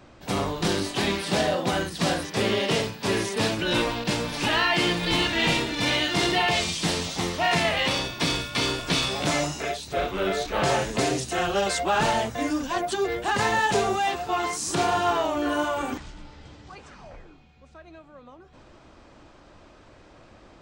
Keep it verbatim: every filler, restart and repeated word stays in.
Why you had to hide away for so long? Wait, we're fighting over Ramona?